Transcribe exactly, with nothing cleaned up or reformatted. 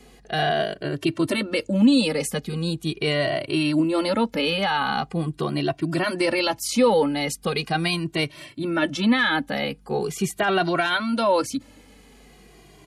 eh, che potrebbe unire Stati Uniti eh, e Unione Europea appunto nella più grande relazione storicamente immaginata. Ecco, si sta lavorando, si